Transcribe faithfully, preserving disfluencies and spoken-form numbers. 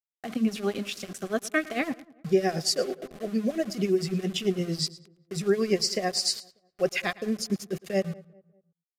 I think is really interesting. So let's start there. Yeah, so what we wanted to do, as you mentioned, is is really assess what's happened since the Fed